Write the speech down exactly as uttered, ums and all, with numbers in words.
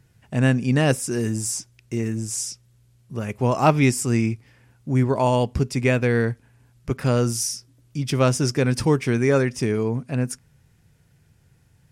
And then Ines is is like, well, obviously we were all put together because each of us is going to torture the other two. And it's